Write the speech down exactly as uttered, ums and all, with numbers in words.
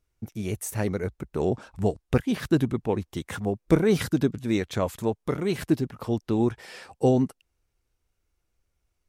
Jetzt haben wir jemanden hier, der berichtet über Politik, der berichtet über die Wirtschaft, der berichtet über Kultur. Und